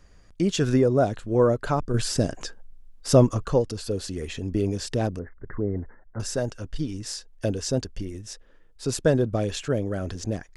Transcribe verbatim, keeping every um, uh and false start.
Each of the elect wore a copper cent, some occult association being established between a cent apiece and a centipede's, suspended by a string round his neck.